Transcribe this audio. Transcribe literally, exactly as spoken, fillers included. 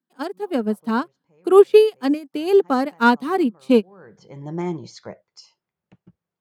અર્થવ્યવસ્થા કૃષિ અને તેલ પર આધારિત છે.